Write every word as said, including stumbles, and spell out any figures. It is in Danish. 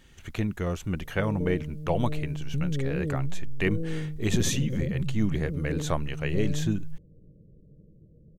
bekendtgørelse, men det kræver normalt en dommerkendelse, hvis man skal have adgang til dem. S S I vil angiveligt have dem alle sammen i realtid.